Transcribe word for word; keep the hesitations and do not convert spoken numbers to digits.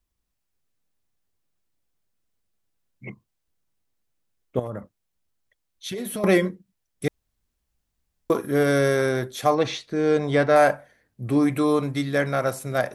Doğru. Şey sorayım. e, çalıştığın ya da duyduğun dillerin arasında